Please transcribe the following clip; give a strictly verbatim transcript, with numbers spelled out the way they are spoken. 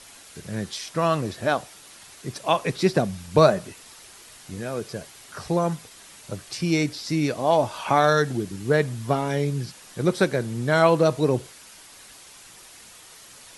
and it's strong as hell. It's all, it's just a bud, you know. It's a clump of T H C, all hard with red vines. It looks like a gnarled up little